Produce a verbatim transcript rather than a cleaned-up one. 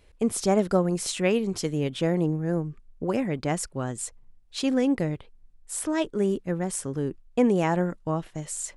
Instead of going straight into the adjourning room, where her desk was, she lingered, slightly irresolute, in the outer office.